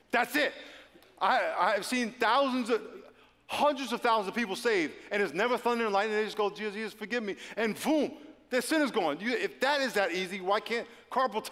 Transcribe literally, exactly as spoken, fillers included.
That's it. I, I've seen thousands of, hundreds of thousands of people saved, and it's never thunder and lightning. They just go, Jesus, Jesus, forgive me, and boom, their sin is gone. You, if that is that easy, why can't carpal